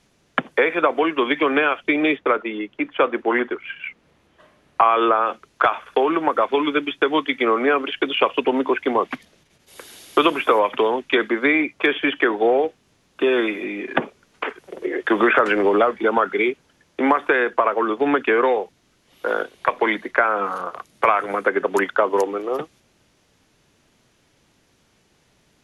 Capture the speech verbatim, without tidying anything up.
Έχετε απόλυτο δίκιο, ναι, αυτή είναι η στρατηγική της αντιπολίτευσης. Αλλά καθόλου μα καθόλου δεν πιστεύω ότι η κοινωνία βρίσκεται σε αυτό το μήκος κύματος. Δεν το πιστεύω αυτό, και επειδή και εσείς και εγώ και, και ο κ. Χατζηνικολάου και η Μακρύ είμαστε, παρακολουθούμε καιρό ε, τα πολιτικά πράγματα και τα πολιτικά δρόμενα,